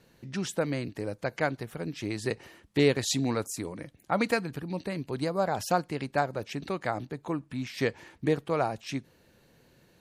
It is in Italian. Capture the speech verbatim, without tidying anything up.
giustamente l'attaccante francese per simulazione. A metà del primo tempo Diawara salta in ritardo a centrocampo e colpisce Bertolacci.